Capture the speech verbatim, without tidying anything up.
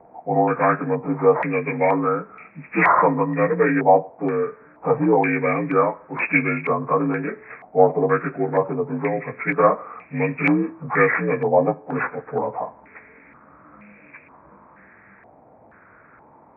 उन्होंने कहा कि मंत्री जय सिंह अग्रवाल ने जिस संबंध में ये बात कही और ये बयान दिया उसकी वे जानकारी लेंगे। गौरतलब है कि कोरोना के नतीजों का ठेका मंत्री जय सिंह अग्रवाल ने पुलिस को छोड़ा था।